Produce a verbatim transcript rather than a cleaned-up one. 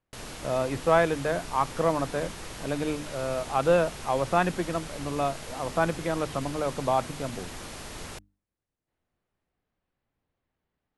ഇസ്രായേലിൻ്റെ ആക്രമണത്തെ അല്ലെങ്കിൽ അത് അവസാനിപ്പിക്കണം എന്നുള്ള അവസാനിപ്പിക്കാനുള്ള ശ്രമങ്ങളെയൊക്കെ ബാധിക്കാൻ പോകും?